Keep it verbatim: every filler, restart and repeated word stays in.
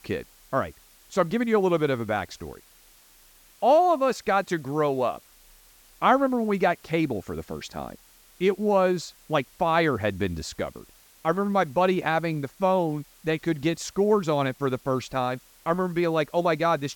kid. All right, so I'm giving you a little bit of a backstory. All of us got to grow up. I remember when we got cable for the first time. It was like fire had been discovered. I remember my buddy having the phone that could get scores on it for the first time. I remember being like, oh my God, this